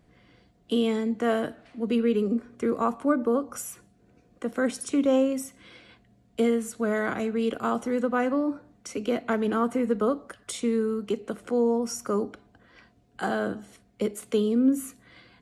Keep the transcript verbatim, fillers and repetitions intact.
And the, we'll be reading through all four books. The first two days is where I read all through the Bible to get, I mean, all through the book to get the full scope of its themes.